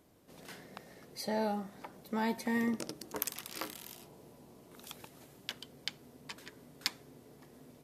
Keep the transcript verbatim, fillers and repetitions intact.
So, it's my turn.